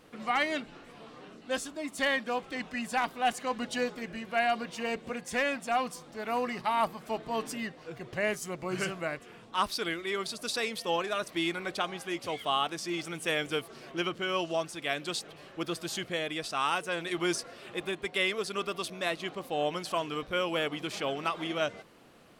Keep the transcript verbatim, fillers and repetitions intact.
Bayern, listen, they turned up, they beat Atletico Madrid, they beat Real Madrid, but it turns out they're only half a football team compared to the boys in red. Absolutely, it was just the same story that it's been in the Champions League so far this season in terms of Liverpool once again just with us the superior side, and it was it, the, the game was another just measured performance from Liverpool where we just shown that we were